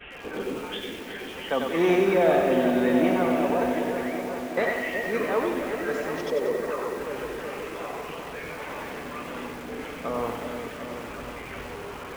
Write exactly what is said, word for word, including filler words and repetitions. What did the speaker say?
طب ايه هي اللي ليها مواد؟ ايه كتير قوي بس مش شغل. اه